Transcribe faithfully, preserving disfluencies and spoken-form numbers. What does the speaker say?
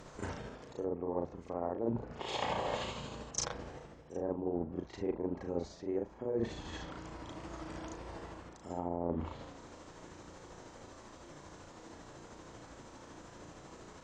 Don't know what of Ireland. Then we'll be taken to a safe house. Um,